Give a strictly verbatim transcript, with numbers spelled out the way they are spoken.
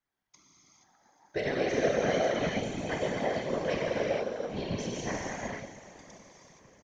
Pero esto no es ni necesario para el correcto ni necesario.